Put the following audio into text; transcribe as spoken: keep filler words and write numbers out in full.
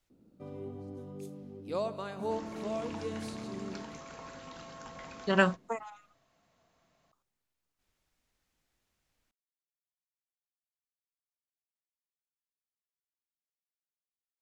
You're my hope for yesterday. Ya đâu?